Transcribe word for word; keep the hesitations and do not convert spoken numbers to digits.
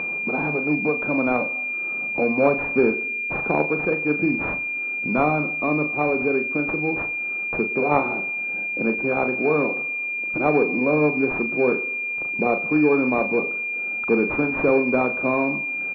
But I have a new book coming out on March fifth. It's called Protect Your Peace. Non-unapologetic principles to thrive in a chaotic world. And I would love your support by pre-ordering my book. Go to trent sheldon dot com